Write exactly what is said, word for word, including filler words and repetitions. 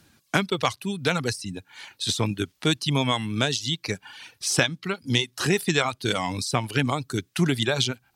un peu partout dans la Bastide. Ce sont de petits moments magiques, simples, mais très fédérateurs. On sent vraiment que tout le village